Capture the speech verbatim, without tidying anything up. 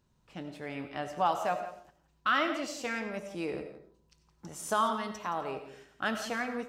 can dream as well. So I'm just sharing with you the soul mentality. I'm sharing with